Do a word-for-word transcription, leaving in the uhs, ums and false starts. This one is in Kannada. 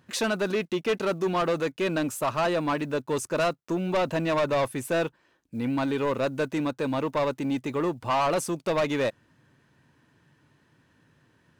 ಕ್ಷಣದಲ್ಲಿ ಟಿಕೆಟ್ ರದ್ದು ಮಾಡೋದಕ್ಕೆ ನಂಗ್ ಸಹಾಯ ಮಾಡಿದ್ದಕ್ಕೋಸ್ಕರ ತುಂಬಾ ಧನ್ಯವಾದ ಆಫೀಸರ್. ನಿಮ್ಮಲ್ಲಿರೋ ರದ್ದತಿ ಮತ್ತೆ ಮರುಪಾವತಿ ನೀತಿಗಳು ಬಹಳ ಸೂಕ್ತವಾಗಿವೆ.